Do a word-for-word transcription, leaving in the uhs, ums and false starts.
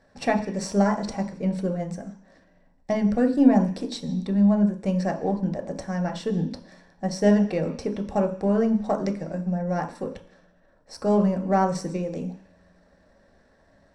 attracted a slight attack of influenza, and in poking around the kitchen, doing one of the things I oughtn't at the time I shouldn't, a servant girl tipped a pot of boiling pot liquor over my right foot, scalding it rather severely.